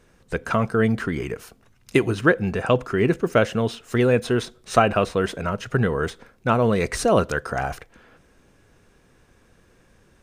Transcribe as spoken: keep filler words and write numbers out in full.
The Conquering Creative. It was written to help creative professionals, freelancers, side hustlers, and entrepreneurs not only excel at their craft,